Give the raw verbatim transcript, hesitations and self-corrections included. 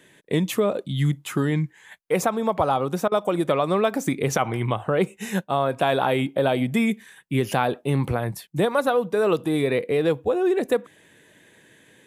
Intrauterine, esa misma palabra, usted sabe cuál yo estoy hablando, ¿verdad que sí? Esa misma, right? Uh, está el, el I U D y está el implant. Déjenme saber ustedes los tigres, eh, después de oír este